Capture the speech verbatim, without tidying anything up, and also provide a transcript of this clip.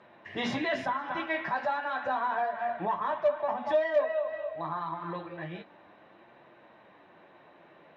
इसलिए शांति के खजाना जहां है वहां तो पहुंचो, वहां हम लोग नहीं।